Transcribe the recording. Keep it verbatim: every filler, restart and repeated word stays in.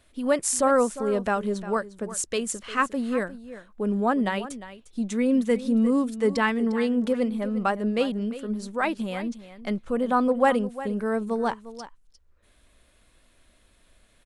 He went sorrowfully about his work for the space of half a year, when one night he dreamed that he moved the diamond ring given him by the maiden from his right hand and put it on the wedding finger of the left.